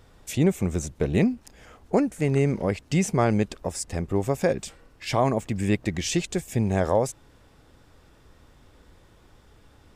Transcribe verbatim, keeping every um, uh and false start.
Fine von Visit Berlin und wir nehmen euch diesmal mit aufs Tempelhofer Feld. Schauen auf die bewegte Geschichte, finden heraus,